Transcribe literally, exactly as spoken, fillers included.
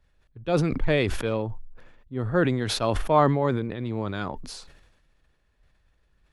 It doesn't pay, Phil. You're hurting yourself far more than anyone else.